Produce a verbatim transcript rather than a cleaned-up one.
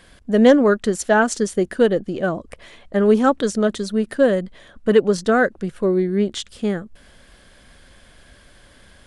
The men worked as fast as they could at the elk, and we helped as much as we could, but it was dark before we reached camp.